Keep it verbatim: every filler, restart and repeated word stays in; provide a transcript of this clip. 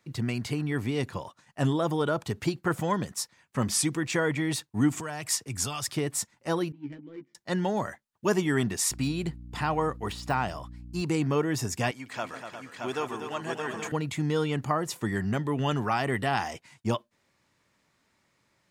to maintain your vehicle and level it up to peak performance. From superchargers, roof racks, exhaust kits, L E D headlights, and more. Whether you're into speed, power, or style, eBay Motors has got you covered. With over one hundred twenty-two million parts for your number one ride or die, you'll